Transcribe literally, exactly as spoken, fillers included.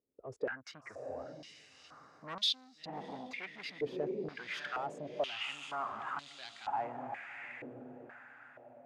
aus der Antike vor. Menschen, die mit den täglichen Geschäften durch Straßen voller Händler und Handwerker eilen,